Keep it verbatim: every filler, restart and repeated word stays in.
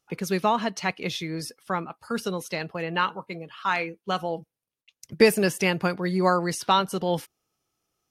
because we've all had tech issues from a personal standpoint and not working at high level business standpoint where you are responsible